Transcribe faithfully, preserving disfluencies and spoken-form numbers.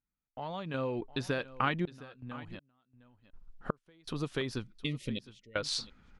All I know is that I do not know him. Her face was a face of infinite distress.